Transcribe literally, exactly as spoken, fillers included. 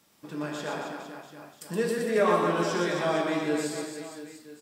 to my shop. In this video, I'm going to show you how I made this